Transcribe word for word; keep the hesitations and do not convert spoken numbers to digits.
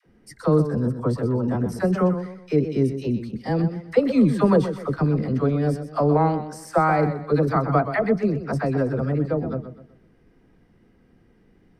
East Coast, and of course everyone down at Central, it is eight p m Thank you so much for coming and joining us. Alongside, we're going to talk about everything Las Águilas del América.